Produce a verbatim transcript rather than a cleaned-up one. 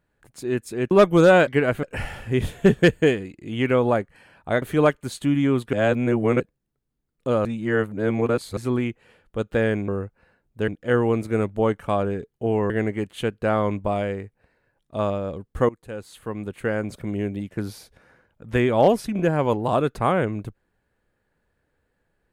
It's it's it's luck with that. You know, like I feel like the studio's adding it when it uh the year of M O S easily, but then or then everyone's gonna boycott it or they're gonna get shut down by uh protests from the trans community because they all seem to have a lot of time to